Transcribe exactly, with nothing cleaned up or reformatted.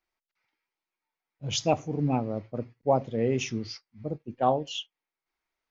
Està formada per quatre eixos verticals.